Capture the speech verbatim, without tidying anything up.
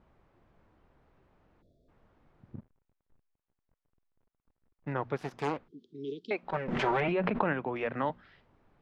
No, pues es que, mire que con, yo veía que con el gobierno